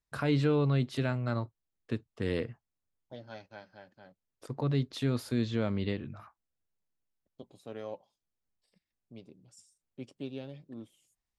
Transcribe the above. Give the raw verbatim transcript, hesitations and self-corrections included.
会場の一覧が載ってて、はいはいはいはいはい。そこで一応数字は見れるな。ちょっとそれを見てみます。ウィキペディアね。うっす。